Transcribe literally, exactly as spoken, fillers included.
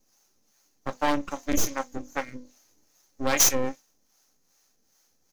Upon completion of the film, Weisser